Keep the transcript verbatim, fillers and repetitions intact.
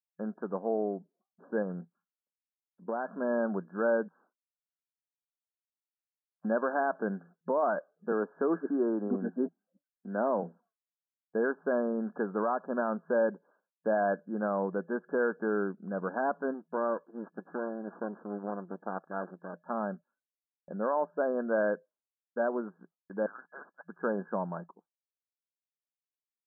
into the whole thing. Black man with dreads. Never happened, but they're associating... No. They're saying, because The Rock came out and said that, you know, that this character never happened, but he's portraying essentially one of the top guys at that time. And they're all saying that that was that portraying Shawn Michaels.